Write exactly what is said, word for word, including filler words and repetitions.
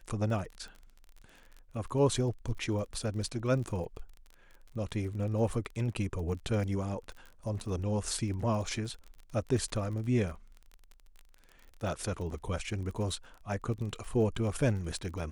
for the night." "Of course he'll put you up," said Mister Glenthorpe. "Not even a Norfolk innkeeper would turn you out onto the North Sea marshes at this time of year." That settled the question, because I couldn't afford to offend Mister Glenthorpe.